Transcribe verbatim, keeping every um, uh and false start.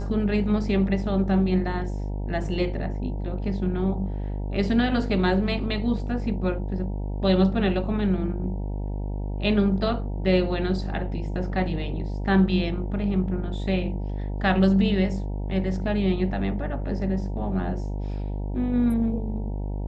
un ritmo siempre son también las, las letras, y creo que es uno, es uno de los que más me, me gusta, si por, pues, podemos ponerlo como en un, en un top de buenos artistas caribeños. También, por ejemplo, no sé, Carlos Vives, él es caribeño también, pero pues él es como más, mmm,